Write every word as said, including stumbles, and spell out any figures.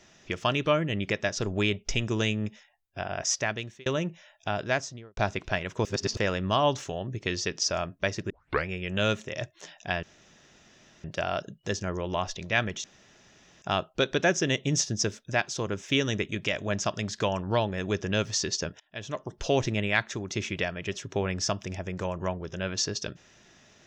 your funny bone and you get that sort of weird tingling, uh, stabbing feeling, uh, that's neuropathic pain. Of course, it's this fairly mild form because it's um, basically bringing your nerve there, and, and uh, there's no real lasting damage. Uh, but but that's an instance of that sort of feeling that you get when something's gone wrong with the nervous system. And it's not reporting any actual tissue damage, it's reporting something having gone wrong with the nervous system.